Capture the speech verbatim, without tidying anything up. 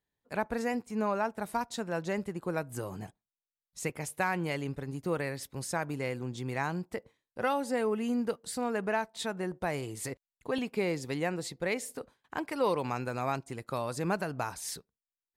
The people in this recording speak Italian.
rappresentino l'altra faccia della gente di quella zona. Se Castagna è l'imprenditore responsabile e lungimirante, Rosa e Olindo sono le braccia del paese, quelli che, svegliandosi presto, anche loro mandano avanti le cose, ma dal basso.